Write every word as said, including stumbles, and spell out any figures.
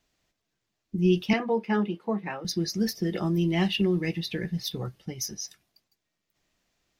The Campbell County Courthouse was listed on the National Register of Historic Places.